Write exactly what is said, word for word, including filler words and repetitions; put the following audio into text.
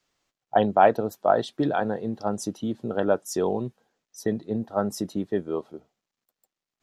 Ein weiteres Beispiel einer intransitiven Relation sind intransitive Würfel.